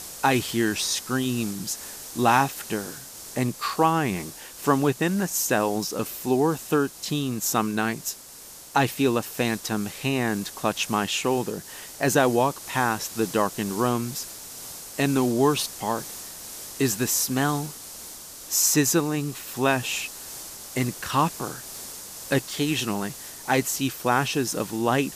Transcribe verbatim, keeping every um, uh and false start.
I hear screams, laughter, and crying from within the cells of floor thirteen some nights. I feel a phantom hand clutch my shoulder as I walk past the darkened rooms. And the worst part is the smell, sizzling flesh, and copper. Occasionally, I'd see flashes of light